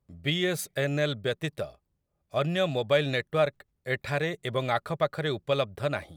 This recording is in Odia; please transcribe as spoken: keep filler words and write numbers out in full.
ବି ଏସ୍ ଏନ୍ ଏଲ୍ ବ୍ୟତୀତ ଅନ୍ୟ ମୋବାଇଲ୍ ନେଟୱାର୍କ ଏଠାରେ ଏବଂ ଆଖପାଖରେ ଉପଲବ୍ଧ ନାହିଁ ।